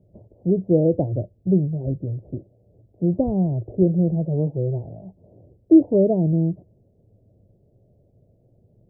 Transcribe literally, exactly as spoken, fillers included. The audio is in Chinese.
直觉岛的另外一边去，直到啊天黑他才会回来哦。一回来呢，